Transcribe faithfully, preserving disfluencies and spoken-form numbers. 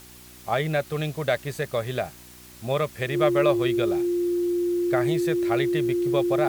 ଆଈ ନାତୁଣୀଙ୍କୁ ଡାକି ସେ କହିଲା, ମୋର ଫେରିବା ବେଳ ହୋଇଗଲା, କାହିଁ ସେ ଥାଳିଟି ବିକିବ ପରା ।